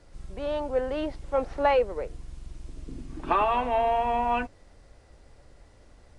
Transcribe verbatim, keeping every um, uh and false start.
being released from slavery. Come on.